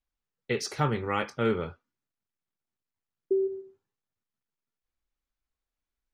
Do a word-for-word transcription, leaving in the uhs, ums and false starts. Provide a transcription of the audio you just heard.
It's coming right over.